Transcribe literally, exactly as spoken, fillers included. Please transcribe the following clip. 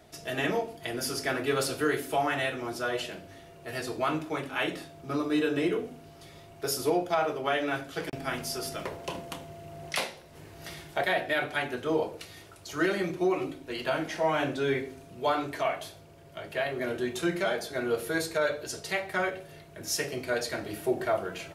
enamel, and this is going to give us a very fine atomization. It has a one point eight millimeter needle. This is all part of the Wagner click and paint system. Okay, now to paint the door. It's really important that you don't try and do one coat. Okay, we're going to do two coats. We're going to do a first coat as a tack coat, and the second coat is going to be full coverage.